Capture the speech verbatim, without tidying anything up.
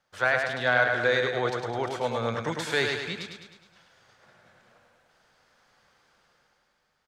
vijftien jaar geleden ooit gehoord van een roetveegpiet?